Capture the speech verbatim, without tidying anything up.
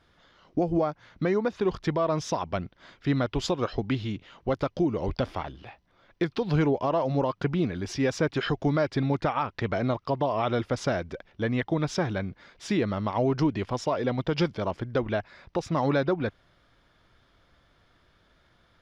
وهو ما يمثل اختبارا صعبا فيما تصرح به وتقول أو تفعل، إذ تظهر آراء مراقبين لسياسات حكومات متعاقبة أن القضاء على الفساد لن يكون سهلا، سيما مع وجود فصائل متجذرة في الدولة تصنع لا دولة